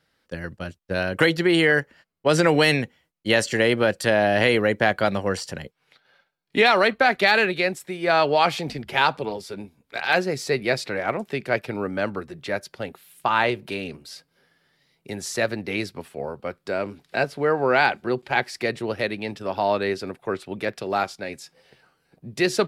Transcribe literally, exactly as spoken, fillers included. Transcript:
there. But uh, great to be here. Wasn't a win yesterday, but uh, hey, right back on the horse tonight. Yeah, right back at it against the uh, Washington Capitals. And as I said yesterday, I don't think I can remember the Jets playing five games in seven days before, but um, that's where we're at. Real packed schedule heading into the holidays. And of course, we'll get to last night's disappointment.